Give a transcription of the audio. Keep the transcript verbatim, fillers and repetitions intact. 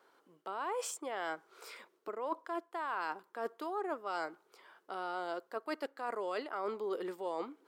Басня про кота, которого э, какой-то король, а он был львом,